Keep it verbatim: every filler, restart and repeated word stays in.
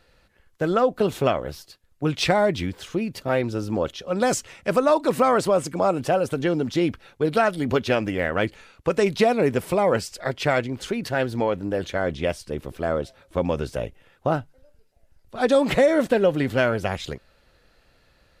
the local florist will charge you three times as much. Unless, if a local florist wants to come on and tell us they're doing them cheap, we'll gladly put you on the air, right? But they generally, the florists are charging three times more than they'll charge yesterday for flowers for Mother's Day. What? I don't care if they're lovely flowers, Aisling.